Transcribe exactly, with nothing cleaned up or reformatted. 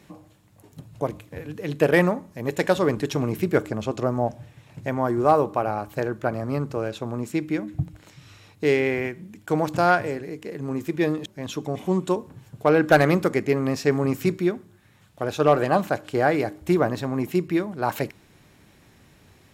el, el terreno, en este caso veintiocho municipios que nosotros hemos, hemos ayudado para hacer el planeamiento de esos municipios, eh, cómo está el, el municipio en, en su conjunto, cuál es el planeamiento que tiene en ese municipio, cuáles son las ordenanzas que hay activas en ese municipio, la afectación